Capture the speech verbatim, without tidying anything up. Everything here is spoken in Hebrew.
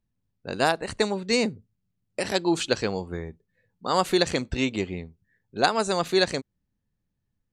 לדעת איך אתם עובדים, איך הגוף שלכם עובד, מה מפעיל לכם טריגרים, למה זה מפעיל לכם